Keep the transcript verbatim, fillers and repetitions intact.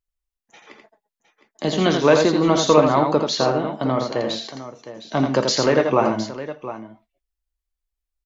És una església d'una sola nau capçada a nord-est, amb capçalera plana.